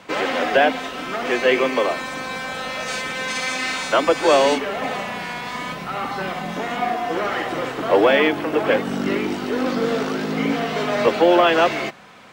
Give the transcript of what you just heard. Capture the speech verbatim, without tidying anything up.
And that is Egon Müller. Number twelve, away from the pits. The full line up.